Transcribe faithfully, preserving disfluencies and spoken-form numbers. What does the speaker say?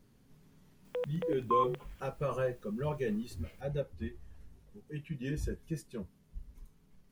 L'I E D O M apparaît comme l'organisme adapté pour étudier cette question.